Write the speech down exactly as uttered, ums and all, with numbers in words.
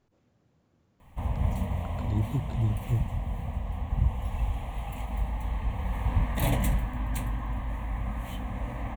Клипы, клипы.